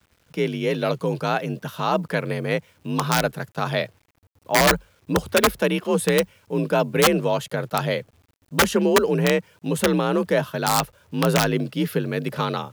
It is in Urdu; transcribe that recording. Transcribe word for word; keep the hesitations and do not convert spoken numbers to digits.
کے لیے لڑکوں کا انتخاب کرنے میں مہارت رکھتا ہے اور مختلف طریقوں سے ان کا برین واش کرتا ہے، بشمول انہیں مسلمانوں کے خلاف مظالم کی فلمیں دکھانا۔